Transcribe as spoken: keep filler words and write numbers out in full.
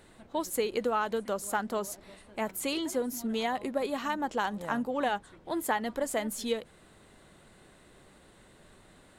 José Eduardo dos Santos. Erzählen Sie uns mehr über Ihr Heimatland Angola und seine Präsenz hier.